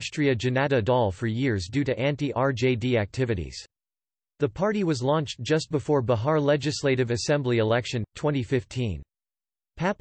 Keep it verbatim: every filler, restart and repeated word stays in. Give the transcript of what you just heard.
Austria Janata Dal for years due to anti-R J D activities. The party was launched just before Bihar Legislative Assembly election, twenty fifteen. P A P